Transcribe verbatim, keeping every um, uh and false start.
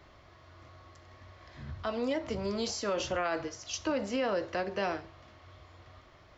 а мне ты не несешь радость, что делать тогда